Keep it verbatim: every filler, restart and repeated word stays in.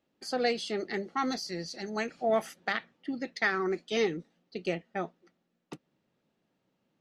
Isolation and promises and went off back to the town again to get help.